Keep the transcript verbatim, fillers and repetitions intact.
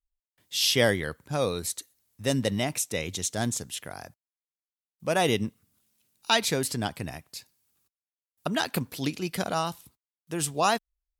share your post, then the next day just unsubscribe. But I didn't. I chose to not connect. I'm not completely cut off. There's Wi-Fi